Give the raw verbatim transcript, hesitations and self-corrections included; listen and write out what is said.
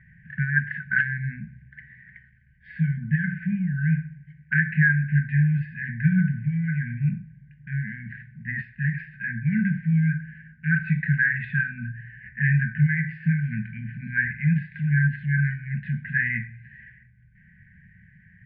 But, um, so therefore, I can produce a good volume out of this text, a wonderful articulation, and a great sound of my instruments when I want to play